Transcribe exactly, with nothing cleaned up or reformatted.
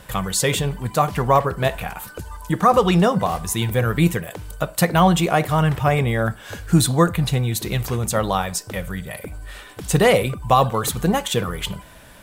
Conversation with Doctor Robert Metcalfe. You probably know Bob as the inventor of Ethernet, a technology icon and pioneer whose work continues to influence our lives every day. Today, Bob works with the next generation of